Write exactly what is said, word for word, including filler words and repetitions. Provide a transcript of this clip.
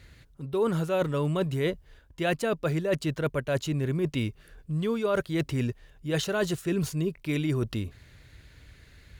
दोन हजार नऊ मध्ये त्याच्या पहिल्या चित्रपटाची निर्मिती न्यूयॉर्क येथील यशराज फिल्म्सनी केली होती.